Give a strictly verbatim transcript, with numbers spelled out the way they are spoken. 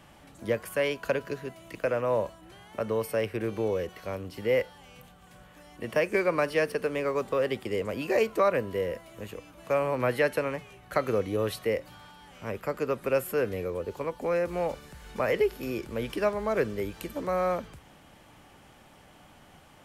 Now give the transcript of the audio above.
逆サイ軽く振ってからの、まあ、同サイフル防衛って感じで、で、対空がマジアチャとメガゴとエレキで、まあ、意外とあるんで、よいしょ。このマジアチャのね、角度を利用して、はい、角度プラスメガゴで、この公園も、まあ、エレキ、まあ、雪玉もあるんで、雪玉、